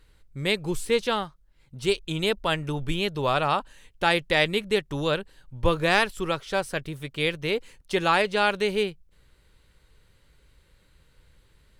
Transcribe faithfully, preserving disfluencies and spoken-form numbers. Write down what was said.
में गुस्से च आं जे इ'नें पनडुब्बियें द्वारा टाइटैनिक दे टूर बगैर सुरक्षा सर्टिफिकेट दे चलाए जा 'रदे हे।